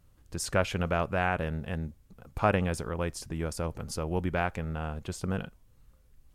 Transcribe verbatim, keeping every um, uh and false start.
discussion about that and, and putting as it relates to the U S Open. So we'll be back in uh, just a minute.